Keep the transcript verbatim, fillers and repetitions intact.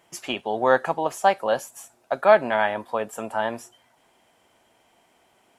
These people were a couple of cyclists, a gardener I employed sometimes,